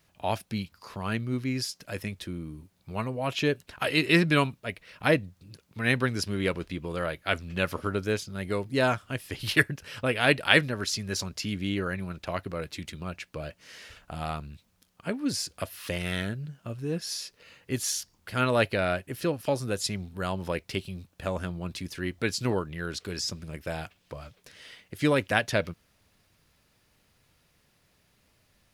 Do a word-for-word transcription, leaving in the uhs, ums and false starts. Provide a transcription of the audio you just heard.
offbeat crime movies, I think, to want to watch it. I, it. It had been like I had, when I bring this movie up with people, they're like, "I've never heard of this," and I go, "Yeah, I figured." Like I I've never seen this on T V or anyone talk about it too too much, but um, I was a fan of this. It's kind of like a it feels falls into that same realm of like taking Pelham one two three, but it's nowhere near as good as something like that. But if you like that type of